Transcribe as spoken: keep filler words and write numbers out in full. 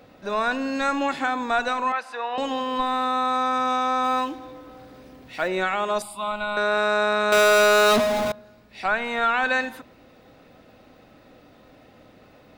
أن محمدا رسول الله. حي على الصلاة، حي على الفلاح.